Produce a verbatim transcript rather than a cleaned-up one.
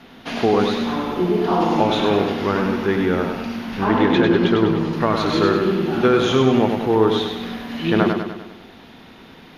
Of course, also running the uh, NVIDIA Tegra two processor. The zoom, of course, cannot